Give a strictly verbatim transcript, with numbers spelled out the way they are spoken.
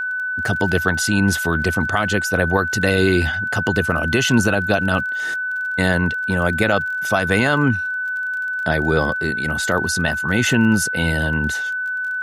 a couple different scenes for different projects that I've worked today, a couple different auditions that I've gotten out. And, you know, I get up five a.m., I will, you know, start with some affirmations and